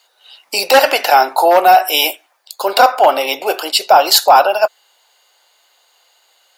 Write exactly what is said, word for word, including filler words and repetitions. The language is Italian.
Il derby tra Ancona e contrappone le due principali squadre della